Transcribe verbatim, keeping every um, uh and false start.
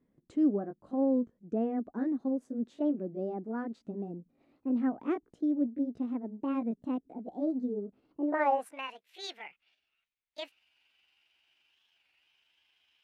too, what a cold, damp, unwholesome chamber they had lodged him in, and how apt he would be to have a bad attack of ague and miasmatic fever. If